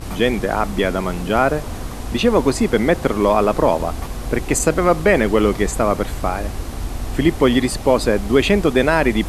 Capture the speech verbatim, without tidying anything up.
gente abbia da mangiare, diceva così per metterlo alla prova, perché sapeva bene quello che stava per fare. Filippo gli rispose: duecento denari di